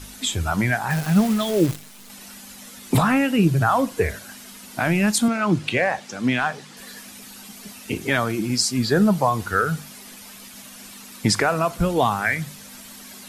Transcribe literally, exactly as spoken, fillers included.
I mean, I, I don't know. Why are they even out there? I mean, that's what I don't get. I mean, I, you know, he's he's in the bunker. He's got an uphill lie.